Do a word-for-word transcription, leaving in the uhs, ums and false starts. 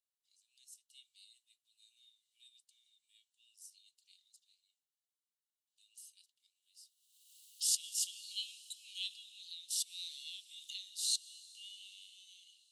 Mas você tem medo e quando a Breve tá meio bonzinha, entre aspas, dando certo pra nós. Sim, sim, o meu único medo em relação a ele é sobre